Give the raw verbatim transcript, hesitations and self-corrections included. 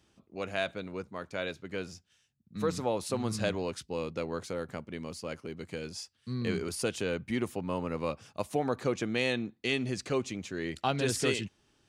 what happened with Mark Titus, because first of all, someone's mm. head will explode that works at our company, most likely, because mm. it, it was such a beautiful moment of a, a former coach, a man in his coaching tree. I'm in his coaching